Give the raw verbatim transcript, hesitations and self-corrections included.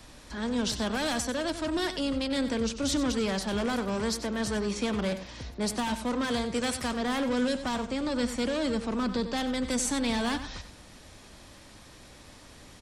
Años cerrada, será de forma inminente en los próximos días. A lo largo de este mes de diciembre. De esta forma, la entidad cameral vuelve partiendo de cero y de forma totalmente saneada